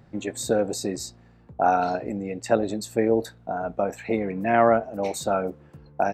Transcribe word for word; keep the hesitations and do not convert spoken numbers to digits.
range of services uh, in the intelligence field, uh, both here in Nowra and also uh,